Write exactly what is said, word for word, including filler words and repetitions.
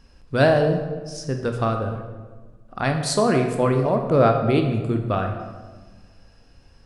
Well, said the father, I am sorry, for he ought to have bade me goodbye.